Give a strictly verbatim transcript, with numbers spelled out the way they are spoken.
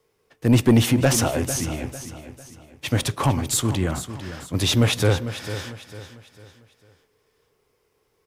Denn ich bin nicht viel besser als sie. Ich möchte kommen zu dir und ich möchte